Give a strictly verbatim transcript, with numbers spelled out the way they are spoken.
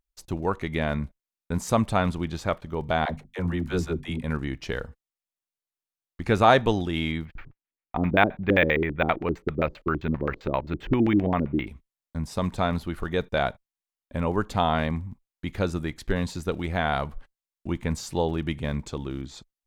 to work again, then sometimes we just have to go back and revisit the interview chair. Because I believe on that day, that was the best version of ourselves. It's who we want to be. And sometimes we forget that. And over time, because of the experiences that we have, we can slowly begin to lose